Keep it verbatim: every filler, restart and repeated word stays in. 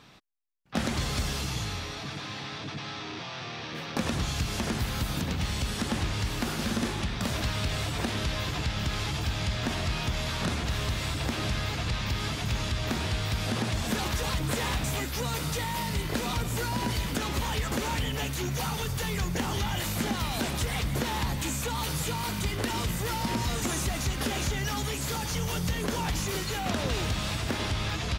Education only taught you what they want you to know.